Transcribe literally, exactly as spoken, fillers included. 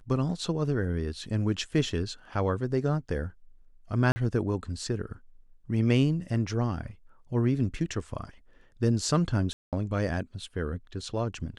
but also other areas in which fishes, however they got there, a matter that we'll consider, remain and dry, or even putrefy, then sometimes falling by atmospheric dislodgement.